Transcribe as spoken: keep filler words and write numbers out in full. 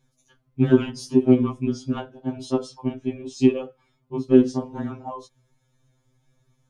Narrates the reign of Mesmet and subsequently Nuseira was based on Limehouse.